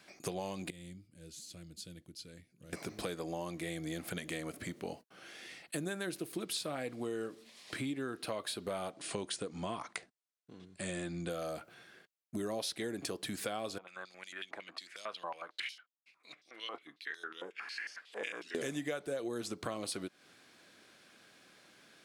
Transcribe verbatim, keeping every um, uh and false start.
the long game, as Simon Sinek would say, right? To play the long game, the infinite game with people. And then there's the flip side where Peter talks about folks that mock. Mm. And uh, we were all scared until two thousand, and then when he didn't come in two thousand, we're all like, well, who cared, right? And, and you got that, where's the promise of it?